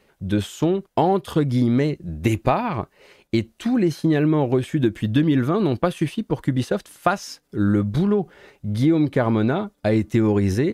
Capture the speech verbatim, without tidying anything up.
de son entre guillemets départ. Et tous les signalements reçus depuis deux mille vingt n'ont pas suffi pour qu'Ubisoft fasse le boulot. Guillaume Carmona a théorisé